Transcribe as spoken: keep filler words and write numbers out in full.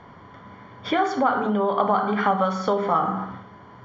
Here's what we know about the harvest so far.